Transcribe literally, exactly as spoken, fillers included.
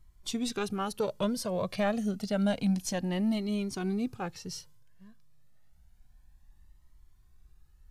typisk også meget stor omsorg og kærlighed, det der med at invitere den anden ind i ens onanipraksis. Ja.